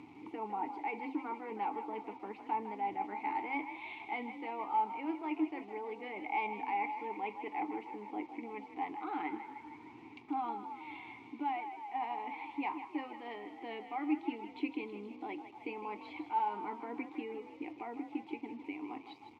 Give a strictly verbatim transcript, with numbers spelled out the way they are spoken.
so much. I just remember, and that was like the first time that I'd ever had it, and so um, it was, like I said, really good, and I actually liked it ever since, like, pretty much then on. Um, but, uh, yeah, so the, the barbecue chicken, like, sandwich, um, or barbecue, yeah, barbecue chicken sandwich,